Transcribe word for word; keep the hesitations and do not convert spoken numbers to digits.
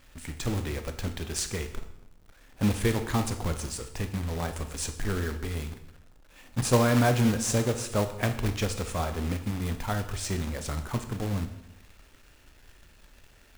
the futility of attempted escape, and the fatal consequences of taking the life of a superior being. And so I imagine that Sagoth felt amply justified in making the entire proceeding as uncomfortable and